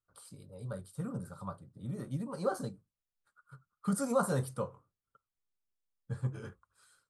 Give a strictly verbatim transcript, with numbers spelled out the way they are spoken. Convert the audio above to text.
きれいね。今生きてるんですか、カマキリって。いる、いる、いますね。普通にいますよね、きっと。